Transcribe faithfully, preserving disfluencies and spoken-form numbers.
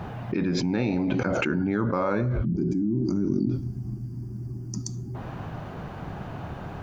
It is named after nearby Bedout Island.